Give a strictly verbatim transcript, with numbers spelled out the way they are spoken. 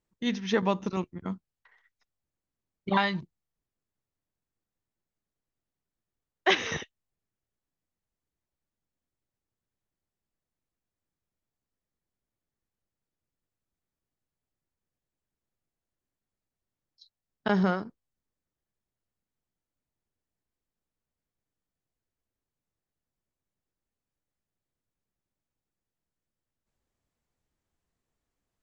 Hiçbir şey batırılmıyor. Yani aha.